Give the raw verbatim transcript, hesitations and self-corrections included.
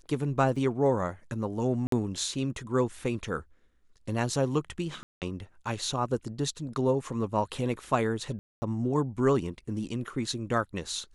given by the aurora and the low moon seemed to grow fainter, and as I looked behind, I saw that the distant glow from the volcanic fires had become more brilliant in the increasing darkness.